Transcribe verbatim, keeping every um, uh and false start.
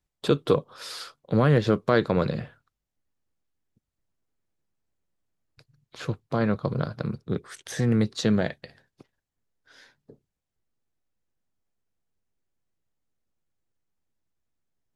ちょっと、お前にはしょっぱいかもね。しょっぱいのかもな。でもう普通にめっちゃうまい。